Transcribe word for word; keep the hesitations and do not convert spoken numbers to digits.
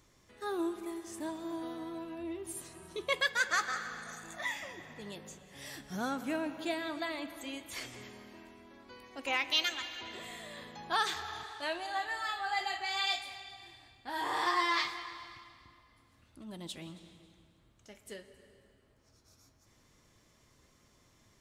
Of the stars. Dang it. Of your galaxy. Okay, okay na nga. Ah, lami-lami nga mo lalapit. Ah. I'm gonna try. Take two.